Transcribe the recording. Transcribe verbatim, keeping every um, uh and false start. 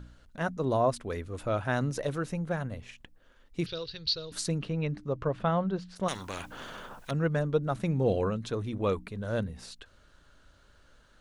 At the last wave of her hands, everything vanished. He felt himself sinking into the profoundest slumber, and remembered nothing more until he woke in earnest.